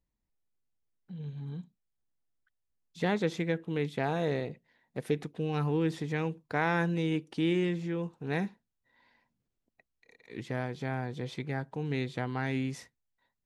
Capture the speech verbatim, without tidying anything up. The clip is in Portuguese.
Uhum. Já, já cheguei a comer já. É, é feito com arroz, feijão, carne, queijo, né? Já, já, já cheguei a comer já, mas.